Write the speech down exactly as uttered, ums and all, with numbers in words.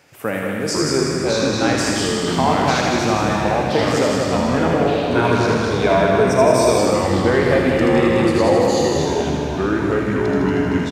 frame. And this is a, a nice compact design. All takes up a minimal amount of yard, but it's also very heavy duty. It's all very heavy duty.